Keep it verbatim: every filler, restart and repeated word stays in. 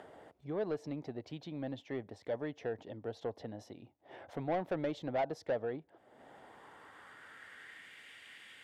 You're listening to the teaching ministry of Discovery Church in Bristol, Tennessee. For more information about Discovery,